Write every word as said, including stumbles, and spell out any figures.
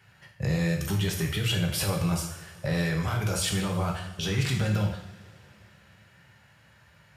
dwudziestej pierwszej napisała do nas Magda z Śmielowa, że jeśli będą